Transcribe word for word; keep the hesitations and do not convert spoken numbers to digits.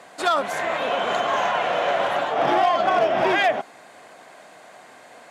Jumps.